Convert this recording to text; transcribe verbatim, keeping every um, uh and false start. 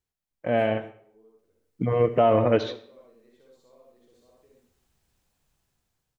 É, não tava, acho.